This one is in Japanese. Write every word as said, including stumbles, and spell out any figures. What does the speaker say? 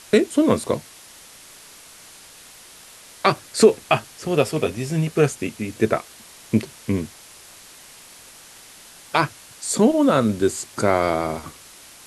え、そうなんですか？あ、そう、あ、そうだそうだ、ディズニープラスって言ってた。うん。うん。あ、そうなんですか。